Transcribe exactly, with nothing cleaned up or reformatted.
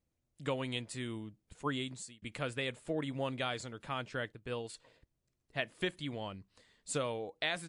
going into free agency because they had forty-one guys under contract. The Bills had fifty-one. So as